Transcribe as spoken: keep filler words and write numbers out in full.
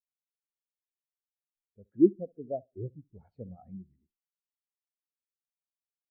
Das Gericht hat gesagt, erstens, du hast ja mal eingewilligt.